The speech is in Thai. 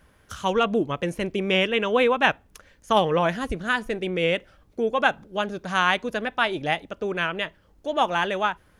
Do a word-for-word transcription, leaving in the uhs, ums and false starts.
เขาระบุมาเป็นเซนติเมตรเลยนะเว้ยว่าแบบสองร้อยห้าสิบห้าเซนติเมตรกูก็แบบวันสุดท้ายกูจะไม่ไปอีกแล้วประตูน้ำเนี่ยกูบอกร้านเลยว่า